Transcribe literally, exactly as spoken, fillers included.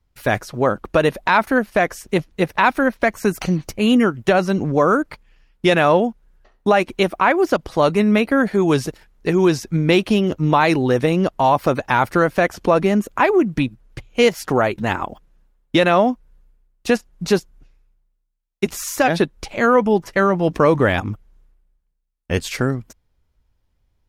Effects work. But if After Effects, if, if After Effects' container doesn't work, you know, like if I was a plugin maker who was who was making my living off of After Effects plugins, I would be pissed right now. You know, just just it's such yeah. a terrible, terrible program. It's true.